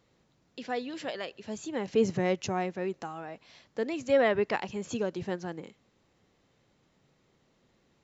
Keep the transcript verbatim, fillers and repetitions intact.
if I use right like if I see my face very dry very dull right the next day when I wake up I can see got difference one eh